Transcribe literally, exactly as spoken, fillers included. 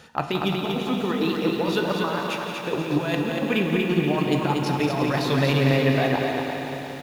I think you'd both agree it wasn't a match that we weren't. Nobody really wanted that to be our WrestleMania main event.